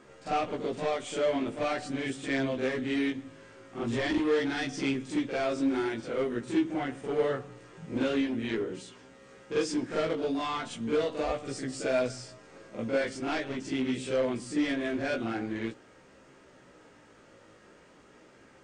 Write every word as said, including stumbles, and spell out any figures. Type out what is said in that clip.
Topical talk show on the Fox News Channel debuted on January nineteenth, two thousand nine to over two point four million viewers. This incredible launch built off the success of Beck's nightly T V show on C N N Headline News.